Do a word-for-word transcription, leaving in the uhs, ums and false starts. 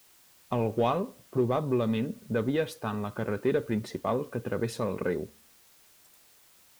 El gual probablement devia estar en la carretera principal que travessa el riu.